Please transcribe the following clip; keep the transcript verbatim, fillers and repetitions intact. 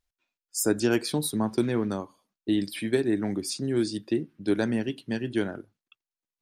Sa direction se maintenait au nord, et il suivait les longues sinuosités de l'Amérique méridionale.